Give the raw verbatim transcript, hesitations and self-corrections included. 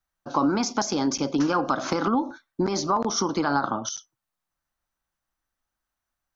Com més paciència tingueu per fer-lo, més bo us sortirà l'arròs.